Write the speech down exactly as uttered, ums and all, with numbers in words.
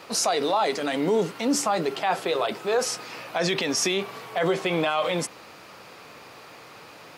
outside light and I move inside the cafe like this, as you can see, everything now inside